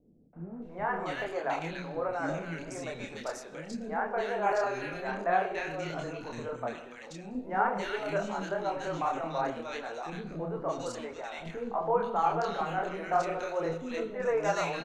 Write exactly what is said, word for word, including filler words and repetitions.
ഞാൻ ഞാൻ പഠിച്ച കാലഘട്ടത്തിൽ രണ്ടായിരത്തി കുട്ടികൾ പഠിച്ചു. ഞാൻ അന്ധകമ്പ്യൂട്ടർ മാത്രം വായിക്കുന്നതിനല്ല, പൊതു സമൂഹത്തിലേക്കാണ്. അപ്പോൾ താങ്കൾ കണ്ണാടി ഉണ്ടാകുന്നത് പോലെ കൃത്യതയില്ലാത്ത